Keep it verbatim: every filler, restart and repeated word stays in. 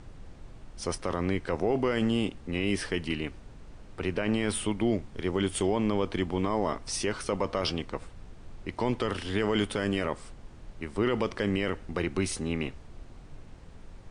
со стороны кого бы они ни исходили. Предание суду революционного трибунала всех саботажников и контрреволюционеров и выработка мер борьбы с ними.